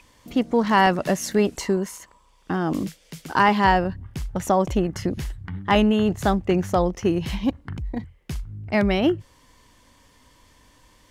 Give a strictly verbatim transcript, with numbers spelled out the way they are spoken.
People have a sweet tooth. Um, I have a salty tooth. I need something salty. Hermès?